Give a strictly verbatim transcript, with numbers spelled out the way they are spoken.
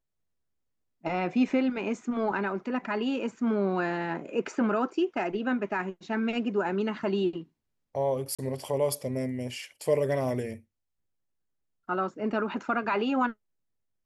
آه في فيلم اسمه، انا قلت لك عليه، اسمه آه اكس مراتي تقريبا، بتاع هشام ماجد وامينه خليل. اه اكس مرات، خلاص تمام ماشي، اتفرج انا عليه. خلاص انت روح اتفرج عليه وانا